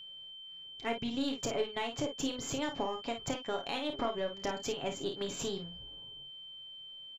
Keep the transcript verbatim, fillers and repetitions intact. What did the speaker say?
I believe that a united Team Singapore can tackle any problem daunting as it may seem.